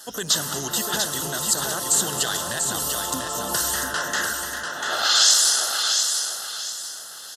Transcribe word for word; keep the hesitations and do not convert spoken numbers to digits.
ก็เป็นแชมพูที่แพทย์ผิวหนังสหรัฐส่วนใหญ่แนะนำ